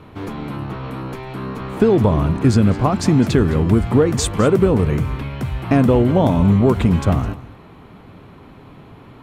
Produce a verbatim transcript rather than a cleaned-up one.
Filbond is an epoxy material with great spreadability and a long working time.